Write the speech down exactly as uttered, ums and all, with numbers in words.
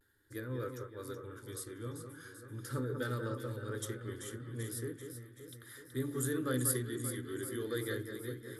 Genel olarak çok fazla konuşmayı seviyorum. Bunu ben Allah'tan onlara çekmemişim. Neyse. Benim kuzenim de aynı senin dediğin gibi böyle bir olay geldiğinde